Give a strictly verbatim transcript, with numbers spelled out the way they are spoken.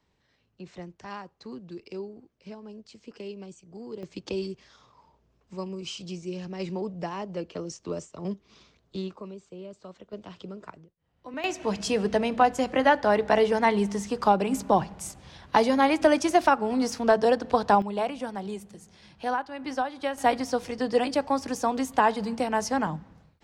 enfrentar tudo, eu realmente fiquei mais segura, fiquei, vamos dizer, mais moldada àquela situação e comecei a só frequentar a arquibancada. O meio esportivo também pode ser predatório para jornalistas que cobrem esportes. A jornalista Letícia Fagundes, fundadora do portal Mulheres Jornalistas, relata um episódio de assédio sofrido durante a construção do estádio do Internacional.